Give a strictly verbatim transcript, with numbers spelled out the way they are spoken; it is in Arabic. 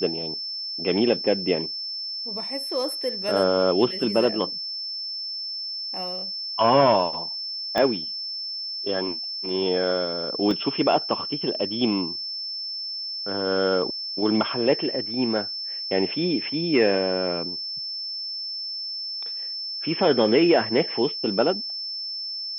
يعني جميلة بجد يعني. وبحس وسط البلد آه برضه وسط لذيذة البلد لط... قوي. اه. اه قوي يعني. آه وتشوفي بقى التخطيط القديم، آه والمحلات القديمة. يعني في في آه في صيدلية هناك في وسط البلد